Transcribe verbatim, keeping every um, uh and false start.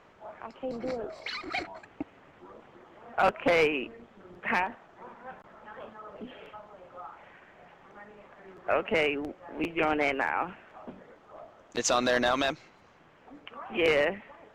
I can't do it. Okay. Huh? Okay, we on there now. It's on there now, ma'am? Yeah.